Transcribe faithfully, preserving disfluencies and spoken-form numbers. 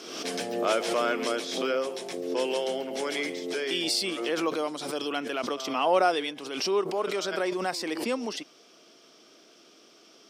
I find myself alone when each day... Y sí, es lo que vamos a hacer durante la próxima hora de Vientos del Sur, porque os he traído una selección musical